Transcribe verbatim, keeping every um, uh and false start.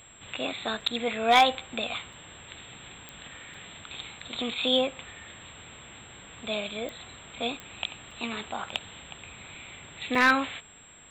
Okay, so I'll keep it right there. You can see it. There it is. Okay, in my pocket. So now